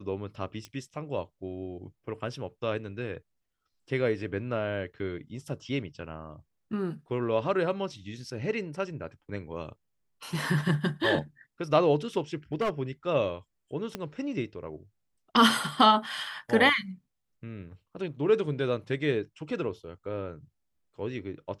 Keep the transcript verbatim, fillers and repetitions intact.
너무 다 비슷비슷한 것 같고 별로 관심 없다 했는데 걔가 이제 맨날 그 인스타 디엠 있잖아. 응. 그걸로 하루에 한 번씩 유진스 혜린 사진 나한테 보낸 거야. 어. 그래서 나도 어쩔 수 없이 보다 보니까 어느 순간 팬이 돼 있더라고. 아, 그래? 어. 음. 하여튼 노래도 근데 난 되게 좋게 들었어. 약간 그 어디 그 어,